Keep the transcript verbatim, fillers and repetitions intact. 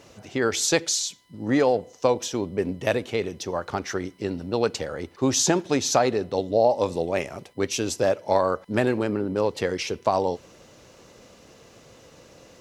Here are six real folks who have been dedicated to our country in the military who simply cited the law of the land, which is that our men and women in the military should follow